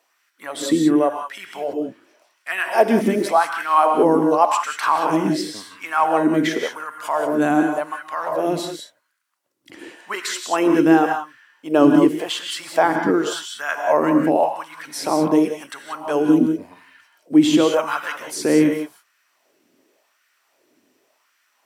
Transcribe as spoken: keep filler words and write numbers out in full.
you know, senior level people. And I do things like, you know, I wore lobster ties. You know, I wanted to make sure that we were part of them, them were part of us. We explained to them, you know, the efficiency factors that are involved when you consolidate into one building. We showed them how they can save